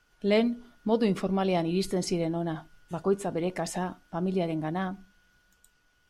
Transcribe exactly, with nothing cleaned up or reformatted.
Lehen, modu informalean iristen ziren hona, bakoitza bere kasa, familiarengana...